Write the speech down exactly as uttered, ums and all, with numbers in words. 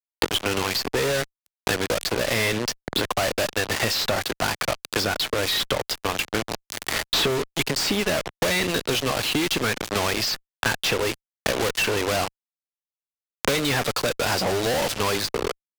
There was no noise there. Then we got to the end, it was a quiet bit, and then the hiss started back up, because that's where I stopped the noise removal. So you can see that when there's not a huge amount of noise, actually, it works really well. When you have a clip that has a lot of noise, though,